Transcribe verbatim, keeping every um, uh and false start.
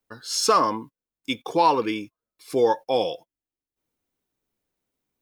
some, equality for all.